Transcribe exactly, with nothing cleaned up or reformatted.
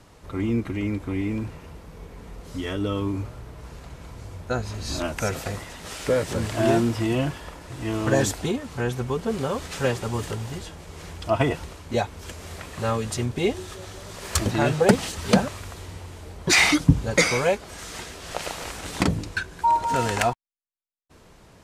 Green, green, green, yellow. That is That's perfect. It. Perfect. And here you press P, press the button now. Press the button, this. Oh, here. Yeah. Now it's in P. Handbrake. Yeah. That's correct. Turn it off.